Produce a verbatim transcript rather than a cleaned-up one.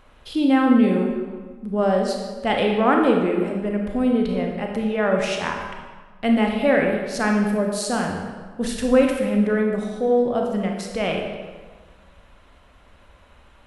he now knew was that a rendezvous had been appointed him at the Yarrow shaft, and that Harry, Simon Ford's son, was to wait for him during the whole of the next day.